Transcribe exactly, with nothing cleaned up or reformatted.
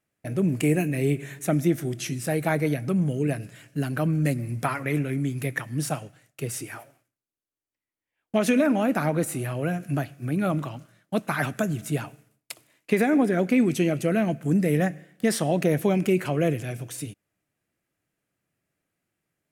人都唔記得你，甚至乎全世界嘅人都冇人能夠明白你裏面嘅感受嘅時候。話說咧，我喺大學嘅時候咧，唔係唔係應該咁講，我大學畢業之後，其實咧我就有機會進入咗咧我本地咧一所嘅福音機構咧嚟到去服侍。